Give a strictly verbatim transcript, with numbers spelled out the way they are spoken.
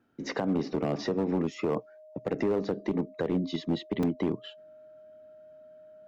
Petits canvis durant la seva evolució a partir dels actinopterigis més primitius.